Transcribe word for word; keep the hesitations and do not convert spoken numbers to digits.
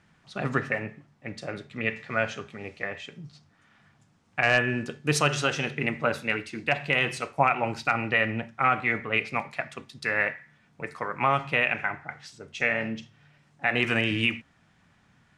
So everything in terms of commu- commercial communications. And this legislation has been in place for nearly two decades, so quite long-standing. Arguably, it's not kept up to date with current market and how practices have changed. And even the E U